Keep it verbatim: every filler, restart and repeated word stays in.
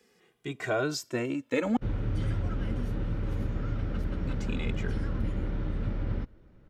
because they they don't want a teenager.